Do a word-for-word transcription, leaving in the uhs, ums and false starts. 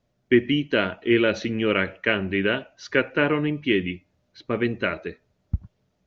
Pepita e la signora Candida scattarono in piedi, spaventate.